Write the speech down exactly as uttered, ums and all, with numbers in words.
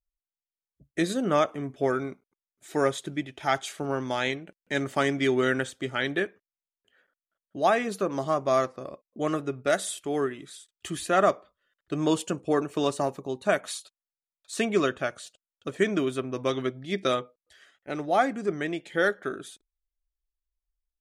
Is it not important for us to be detached from our mind and find the awareness behind it? Why is the Mahabharata one of the best stories to set up the most important philosophical text, singular text, of Hinduism, the Bhagavad Gita, and why do the many characters